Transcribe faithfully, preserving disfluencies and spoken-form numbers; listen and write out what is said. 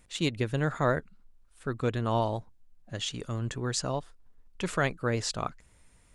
She had given her heart, for good and all, as she owned to herself, to Frank Greystock,